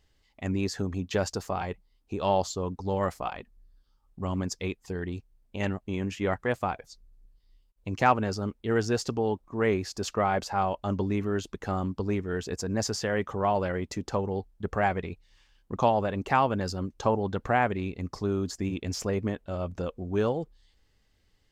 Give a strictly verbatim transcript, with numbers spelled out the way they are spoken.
and these whom he justified, he also glorified. Romans eight thirty and N G R P five. In Calvinism, irresistible grace describes how unbelievers become believers. It's a necessary corollary to total depravity. Recall that in Calvinism, total depravity includes the enslavement of the will